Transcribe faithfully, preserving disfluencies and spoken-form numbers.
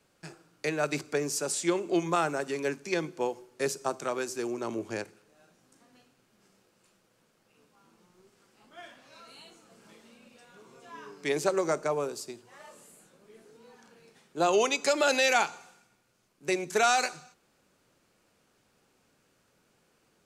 en la dispensación humana y en el tiempo es a través de una mujer. Piensa lo que acabo de decir. La única manera de entrar